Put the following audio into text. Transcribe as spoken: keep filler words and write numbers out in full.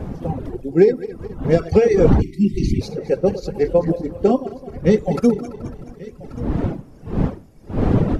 temps pour doubler, mais après, euh, douze, dix-huit, quatorze, ça fait pas beaucoup de temps, mais on double.